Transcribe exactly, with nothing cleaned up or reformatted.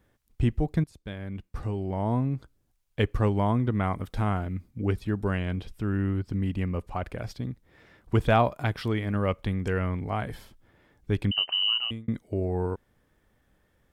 People can spend prolong a prolonged amount of time with your brand through the medium of podcasting without actually interrupting their own life. They can or